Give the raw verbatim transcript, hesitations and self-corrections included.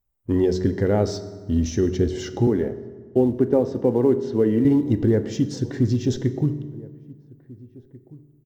Несколько раз, еще учась в школе, он пытался побороть свою лень и приобщиться к физической культуре.